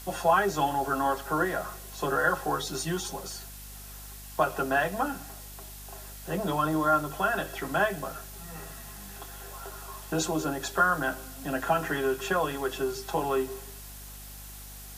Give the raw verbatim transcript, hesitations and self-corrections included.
no-fly zone over North Korea, so their Air Force is useless. But the magma, they can go anywhere on the planet through magma. This was an experiment in a country, Chile, which is totally